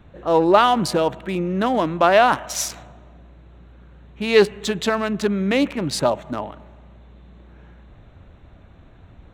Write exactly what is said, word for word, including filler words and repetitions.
allow himself to be known by us. He is determined to make himself known.